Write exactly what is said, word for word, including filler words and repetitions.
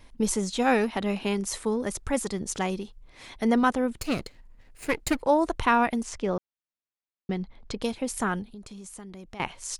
Missus Joe had her hands full as president's lady, and the mother of Ted, for it took all the power and skill to get her son into his Sunday best.